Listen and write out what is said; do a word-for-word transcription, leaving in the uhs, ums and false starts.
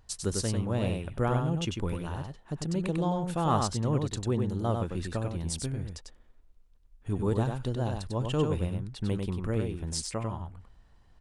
The same way, a brown Ojibwe lad had to make a long fast in order to win the love of his guardian spirit, who would after that watch over him to make him brave and strong.